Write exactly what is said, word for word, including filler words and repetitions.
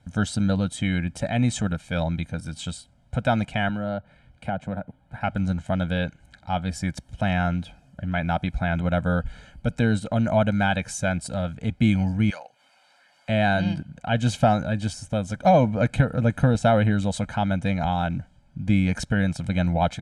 verisimilitude to any sort of film, because it's just put down the camera, catch what ha- happens in front of it. Obviously, it's planned. It might not be planned, whatever. But there's an automatic sense of it being real. And mm. I just found, I just thought, it's like, oh, like, like Kurosawa here is also commenting on the experience of, again, watching